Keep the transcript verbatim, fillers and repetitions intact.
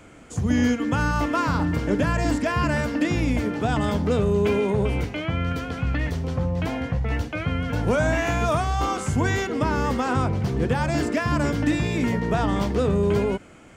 Sweet mama, your daddy's got them deep bellum blues. Well, oh, sweet mama, your daddy's got them deep bellum blues.